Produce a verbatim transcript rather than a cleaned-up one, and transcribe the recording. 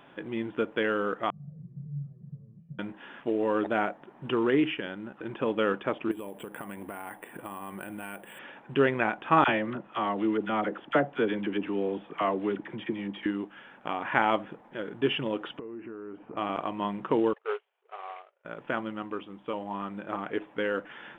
It means that they're uh, for that duration until their test results are coming back, um, and that during that time, uh, we would not expect that individuals uh, would continue to uh, have additional exposures uh, among coworkers, uh, family members, and so on, uh, if their